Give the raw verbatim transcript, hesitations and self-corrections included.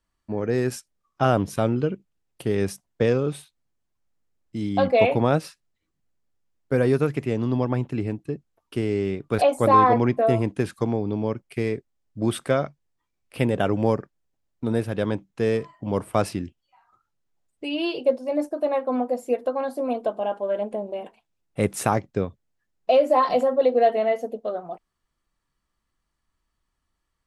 Humor es Adam Sandler, que es pedos y Ok, poco más, pero hay otras que tienen un humor más inteligente, que pues cuando digo humor exacto. inteligente es como un humor que busca generar humor, no necesariamente humor fácil. Sí, y que tú tienes que tener como que cierto conocimiento para poder entender. Exacto. Esa, esa película tiene ese tipo de humor.